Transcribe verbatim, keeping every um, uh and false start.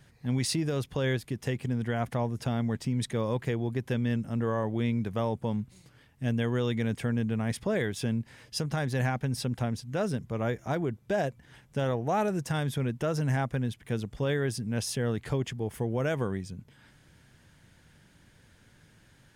And we see those players get taken in the draft all the time where teams go, okay, we'll get them in under our wing, develop them, and they're really going to turn into nice players. And sometimes it happens, sometimes it doesn't. But I, I would bet that a lot of the times when it doesn't happen is because a player isn't necessarily coachable for whatever reason.